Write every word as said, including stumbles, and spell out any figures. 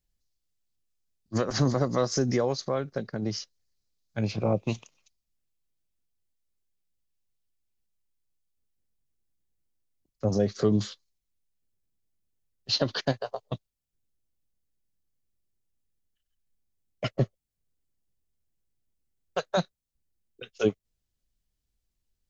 Wa- wa- Was sind die Auswahl? Dann kann ich, kann ich raten. Dann sage ich fünf. Ich habe keine Ahnung.